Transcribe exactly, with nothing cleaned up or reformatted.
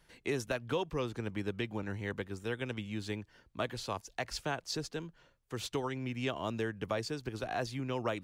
is that GoPro is going to be the big winner here because they're going to be using Microsoft's X FAT system for storing media on their devices, because as you know right